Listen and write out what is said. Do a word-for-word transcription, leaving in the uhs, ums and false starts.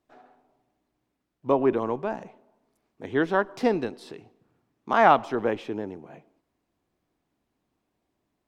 but we don't obey. Now here's our tendency, my observation anyway.